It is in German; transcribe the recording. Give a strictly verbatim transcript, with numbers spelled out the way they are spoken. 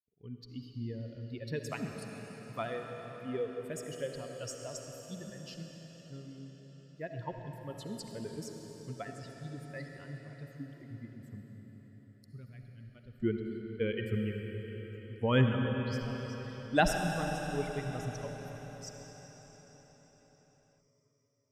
und ich mir äh, die R T L zwei News an, weil wir festgestellt haben, dass das für viele Menschen ähm, ja, die Hauptinformationsquelle ist und weil sich viele vielleicht gar nicht weiterführend irgendwie informieren oder vielleicht auch nicht weiterführend äh, informieren wollen am Ende des Tages. Lasst uns mal ein bisschen drüber sprechen, was uns aufgefallen ist.